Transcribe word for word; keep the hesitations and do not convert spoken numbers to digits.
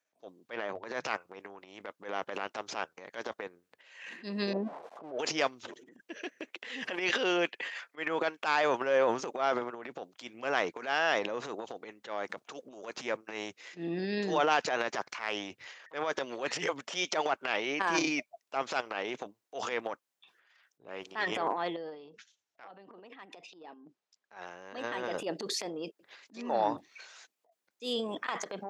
ผมไปไหนผมก็จะสั่งเมนูนี้แบบเวลาไปร้านตามสั่งเนี่ยก็จะเป็นอือฮึหมูกระเทียม อันนี้คือเมนูกันตายผมเลยผมรู้สึกว่าเป็นเมนูที่ผมกินเมื่อไหร่ก็ได้แล้วรู้สึกว่าผมเอนจอยกับทุกหมูกระเทียมในอืทั่วมราชอาณาจักรไทย ไม่ว่าจะหมูกระเทียมที่จังหวัดไหนค่ะที่ตามสั่งไหนผมโอเคหมดอะไรอย่างต่างงี้จากออยเลยคอรัอบยเป็นคนไม่ทานกระเทียม ไม่ทานกระาเทียมทุกชนิด จริอืงเหรอม จริงอาจจะเป็นเพราะ